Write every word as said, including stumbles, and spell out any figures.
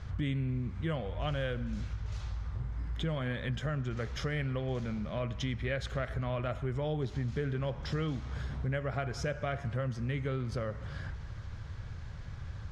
being, you know, on a, you know, in, in terms of like train load and all the G P S crack and all that, we've always been building up through. We never had a setback in terms of niggles or